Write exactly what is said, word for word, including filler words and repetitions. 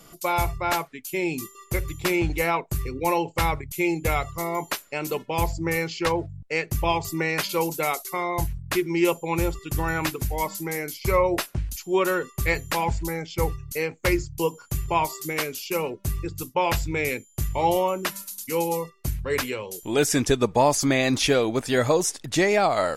five five The King. Let the King out at one oh five the king dot com and the Boss Man Show at boss man show dot com. Hit me up on Instagram, The Boss Man Show, Twitter at Boss Man Show, and Facebook, Boss Man Show. It's the Boss Man on your radio. Listen to The Boss Man Show with your host, J R